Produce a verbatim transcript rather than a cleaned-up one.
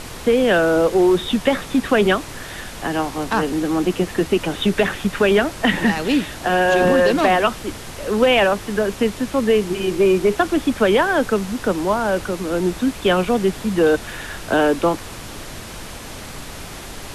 c'est euh, aux super citoyens. Alors, vous ah. allez me demander qu'est-ce que c'est qu'un super citoyen. Ah oui, euh, je vous le demande. Bah alors, c'est, ouais, alors c'est, c'est, ce sont des, des, des, des simples citoyens, comme vous, comme moi, comme nous tous, qui un jour décident euh, d'en